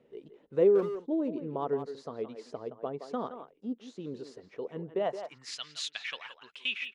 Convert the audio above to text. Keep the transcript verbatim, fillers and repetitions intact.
They are employed in modern society side by side. Each seems essential and best in some special application.